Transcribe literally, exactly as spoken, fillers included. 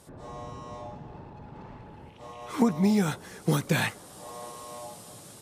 Would Mia want that?